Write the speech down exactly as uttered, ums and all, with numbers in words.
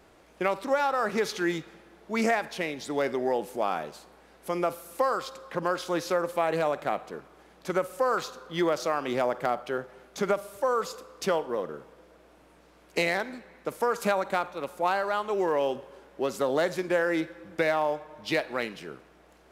You know, throughout our history, we have changed the way the world flies. From the first commercially certified helicopter, to the first U S Army helicopter, to the first tilt rotor. And the first helicopter to fly around the world was the legendary Bell Jet Ranger.